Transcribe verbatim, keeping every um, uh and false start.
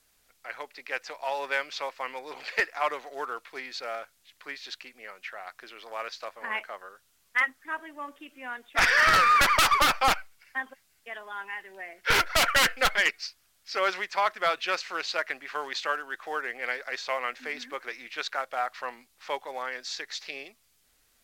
I hope to get to all of them. So if I'm a little bit out of order, please, uh, please just keep me on track because there's a lot of stuff I want to cover. I probably won't keep you on track. Sounds like we get along either way. Nice. So as we talked about just for a second before we started recording, and I, I saw it on mm-hmm. Facebook that you just got back from Folk Alliance sixteen.